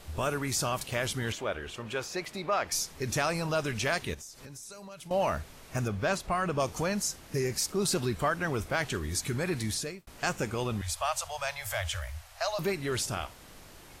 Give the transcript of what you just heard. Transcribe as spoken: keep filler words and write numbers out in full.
Buttery soft cashmere sweaters from just sixty bucks, Italian leather jackets, and so much more. And the best part about Quince, they exclusively partner with factories committed to safe, ethical, and responsible manufacturing. Elevate your style